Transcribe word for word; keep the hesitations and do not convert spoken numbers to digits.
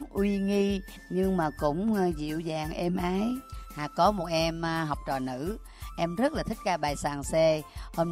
uy nghi nhưng mà cũng dịu dàng êm ái. À, có một em học trò nữ, em rất là thích ca bài Sàn Xê. Hôm